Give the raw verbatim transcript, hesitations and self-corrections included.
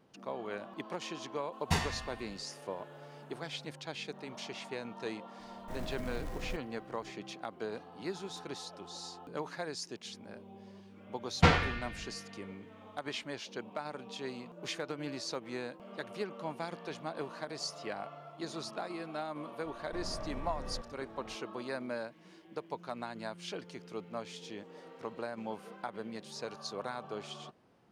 szkoły i prosić Go o błogosławieństwo. I właśnie w czasie tej mszy świętej będziemy usilnie prosić, aby Jezus Chrystus eucharystyczny błogosławił nam wszystkim, abyśmy jeszcze bardziej uświadomili sobie, jak wielką wartość ma Eucharystia. Jezus daje nam w Eucharystii moc, której potrzebujemy do pokonania wszelkich trudności, problemów, aby mieć w sercu radość.